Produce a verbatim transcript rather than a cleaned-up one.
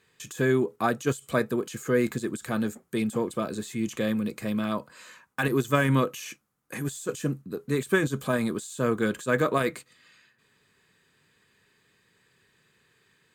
two. I just played The Witcher three because it was kind of being talked about as a huge game when it came out. And it was very much, it was such a, the experience of playing it was so good because I got like,